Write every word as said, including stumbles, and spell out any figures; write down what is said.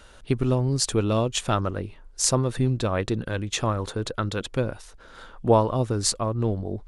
He belongs to a large family, some of whom died in early childhood and at birth, while others are normal